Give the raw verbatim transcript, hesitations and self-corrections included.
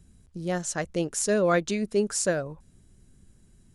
Yes, I think so. I do think so.